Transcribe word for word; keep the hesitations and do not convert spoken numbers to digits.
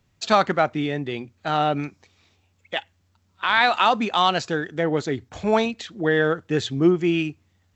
talk about the ending. Um, I, I'll be honest. There, there was a point where this movie